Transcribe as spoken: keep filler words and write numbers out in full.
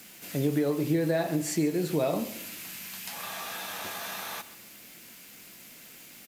And you'll be able to hear that and see it as well.